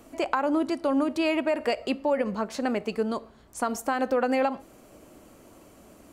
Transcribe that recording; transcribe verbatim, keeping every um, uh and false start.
അറുന്നൂറ്റി തൊണ്ണൂറ്റിയേഴ് പേർക്ക് ഇപ്പോഴും ഭക്ഷണം എത്തിക്കുന്നു. സംസ്ഥാനത്തുടനീളം